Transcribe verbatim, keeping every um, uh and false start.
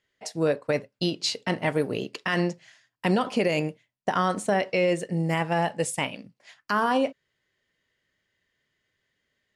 to work with each and every week. And I'm not kidding. The answer is never the same. I